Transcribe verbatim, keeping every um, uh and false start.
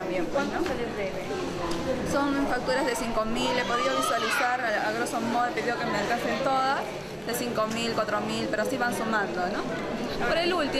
Bien, pues, ¿no? Son facturas de cinco mil, he podido visualizar, a, a grosso modo he pedido que me alcancen todas, de cinco mil, cuatro mil, pero sí van sumando, ¿no? Por el último.